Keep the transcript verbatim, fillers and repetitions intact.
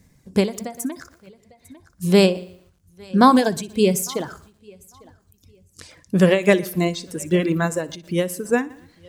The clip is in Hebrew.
מטפלת בעצמך? ומה אומר ה-ג'י פי אס שלך? ורגע לפני שתסביר לי מה זה ה-ג'י פי אס הזה,